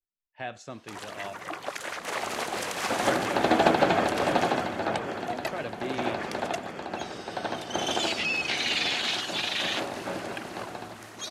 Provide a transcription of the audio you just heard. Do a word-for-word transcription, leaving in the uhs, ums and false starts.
have something to offer. And try to be